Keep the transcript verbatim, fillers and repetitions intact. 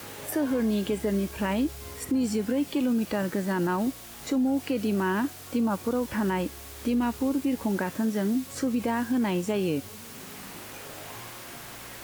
सोहोरनि गेजेरनिफ्राय स्निजिब्रै किल'मिटार गोजानाव चुमौ केडिमा डिमापुराव थानाय डिमापुर बिरखं गाथोनजों सुबिदा होनाय जायो।